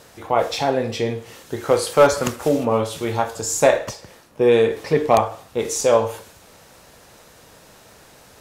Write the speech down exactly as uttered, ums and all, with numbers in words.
Quite challenging because first and foremost we have to set the clipper itself